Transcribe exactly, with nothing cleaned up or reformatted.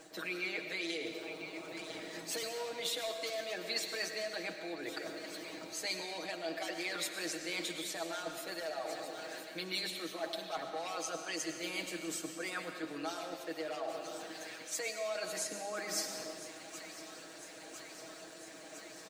Senhor Michel Temer, vice-presidente da República. Senhor Renan Calheiros, presidente do Senado Federal. Ministro Joaquim Barbosa, presidente do Supremo Tribunal Federal. Senhoras e senhores,